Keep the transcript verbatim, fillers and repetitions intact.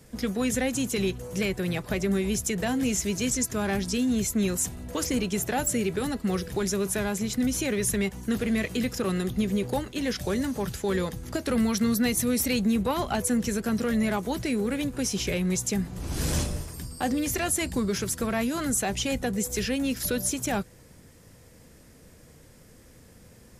любой из родителей. Для этого необходимо ввести данные и свидетельство о рождении СНИЛС. После регистрации ребенок может пользоваться различными сервисами, например, электронным дневником или школьным портфолио, в котором можно узнать свой средний балл, оценки за контрольной работой и уровень посещаемости. Администрация Куйбышевского района сообщает о достижениях в соцсетях.